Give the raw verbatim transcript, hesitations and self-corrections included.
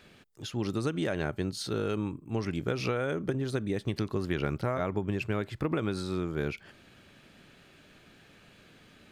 służy do zabijania, więc y, możliwe, że będziesz zabijać nie tylko zwierzęta, albo będziesz miał jakieś problemy z, wiesz,